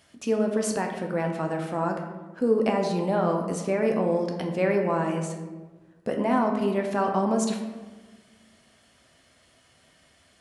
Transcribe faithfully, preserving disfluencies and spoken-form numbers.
Deal of respect for Grandfather Frog, who, as you know, is very old and very wise. But now Peter felt almost